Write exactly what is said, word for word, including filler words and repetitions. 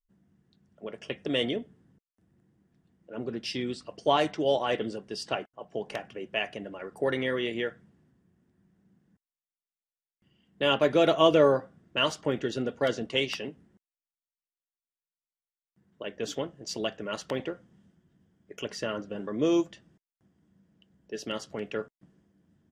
I'm going to click the menu, and I'm going to choose Apply to all items of this type. I'll pull Captivate back into my recording area here. Now, if I go to other mouse pointers in the presentation, like this one, and select the mouse pointer, the click sound's been removed. This mouse pointer